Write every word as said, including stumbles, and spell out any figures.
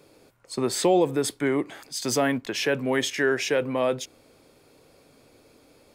So the sole of this boot is designed to shed moisture, shed mud.